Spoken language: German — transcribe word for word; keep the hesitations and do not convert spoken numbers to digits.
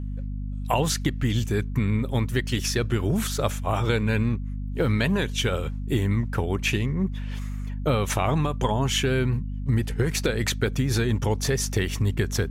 ausgebildeten und wirklich sehr berufserfahrenen Manager im Coaching, Pharmabranche mit höchster Expertise in Prozesstechnik et cetera.